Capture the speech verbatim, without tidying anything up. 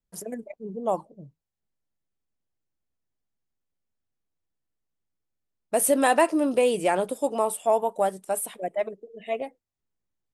الزمن اللي احنا فيه العقول. بس ما باك من بعيد، يعني تخرج مع صحابك وهتتفسح وهتعمل كل حاجه.